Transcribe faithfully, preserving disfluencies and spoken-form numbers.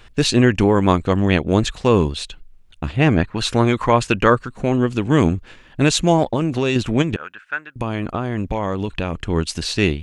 This inner door Montgomery at once closed. A hammock was slung across the darker corner of the room, and a small unglazed window defended by an iron bar looked out towards the sea.